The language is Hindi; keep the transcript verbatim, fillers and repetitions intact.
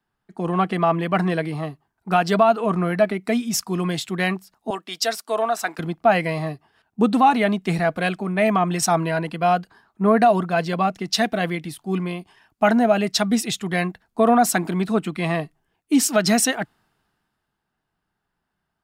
कोरोना के मामले बढ़ने लगे हैं। गाजियाबाद और नोएडा के कई स्कूलों में स्टूडेंट्स और टीचर्स कोरोना संक्रमित पाए गए हैं। बुधवार यानी तेरह अप्रैल को नए मामले सामने आने के बाद नोएडा और गाजियाबाद के छह प्राइवेट स्कूल में पढ़ने वाले छब्बीस स्टूडेंट कोरोना संक्रमित हो चुके हैं। इस वजह से